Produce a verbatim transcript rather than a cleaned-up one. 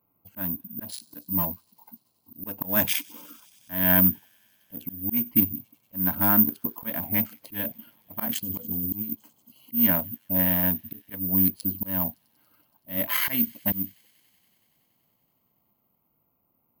and this, well, with a leash. Um, it's weighty in the hand, it's got quite a heft to it. I've actually got the weight here, uh, give weights as well. Uh, height and